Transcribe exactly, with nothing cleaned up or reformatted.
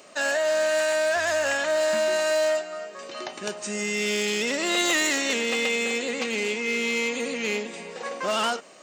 يتيم